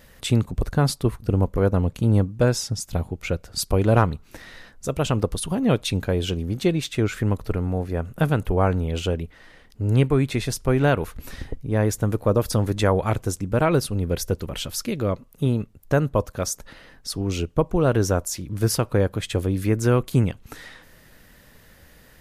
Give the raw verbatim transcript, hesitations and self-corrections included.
odcinku podcastu, w którym opowiadam o kinie bez strachu przed spoilerami. Zapraszam do posłuchania odcinka, jeżeli widzieliście już film, o którym mówię, ewentualnie jeżeli nie boicie się spoilerów. Ja jestem wykładowcą Wydziału Artes Liberales Uniwersytetu Warszawskiego i ten podcast służy popularyzacji wysokojakościowej wiedzy o kinie.